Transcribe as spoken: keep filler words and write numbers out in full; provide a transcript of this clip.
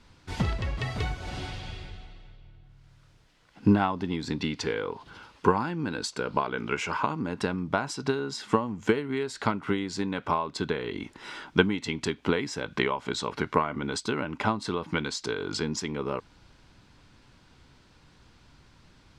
Now the news in detail. Prime Minister Balendra Shah met ambassadors from various countries in Nepal today. The meeting took place at the office of the Prime Minister and Council of Ministers in Singadar.